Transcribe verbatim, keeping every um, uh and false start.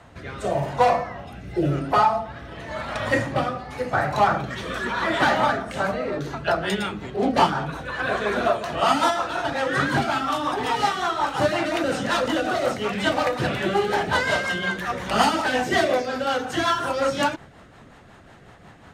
总共五包，一包一百块，一百块乘以等于五百。啊，大概有清楚啦哦。所以你就是按这个个性，你就会肯定你来赚钱。好，感谢我们的嘉禾香。